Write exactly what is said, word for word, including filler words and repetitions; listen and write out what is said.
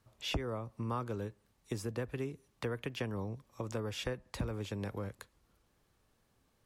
Shira Margalit is the Deputy Director General of the Reshet Television Network.